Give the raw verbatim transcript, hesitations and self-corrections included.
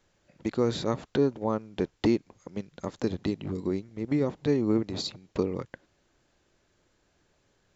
because after one the date I mean after the date you are going maybe after you going is simple what